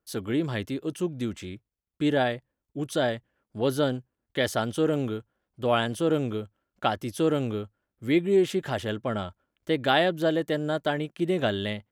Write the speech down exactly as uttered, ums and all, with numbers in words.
सगळी म्हायती अचूक दिवची, पिराय, उंचाय, वजन, केंसांचो रंग, दोळ्यांचो रंग, कातीचो रंग, वेगळीं अशीं खाशेलपणां, ते गायब जाले तेन्ना तांणी कितें घाल्लें